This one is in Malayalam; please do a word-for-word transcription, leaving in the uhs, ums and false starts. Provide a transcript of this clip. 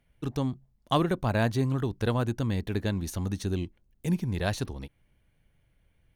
നേതൃത്വം അവരുടെ പരാജയങ്ങളുടെ ഉത്തരവാദിത്തം ഏറ്റെടുക്കാൻ വിസമ്മതിച്ചതിൽ എനിക്ക് നിരാശ തോന്നി.